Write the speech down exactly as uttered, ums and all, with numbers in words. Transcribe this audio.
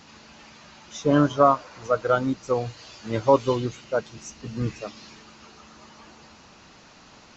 "Księża za granicą nie chodzą już w takich spódnicach."